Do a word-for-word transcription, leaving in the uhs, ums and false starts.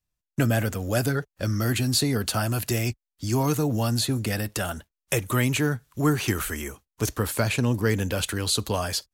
No matter the weather, emergency, or time of day, you're the ones who get it done. At Grainger, we're here for you with professional-grade industrial supplies.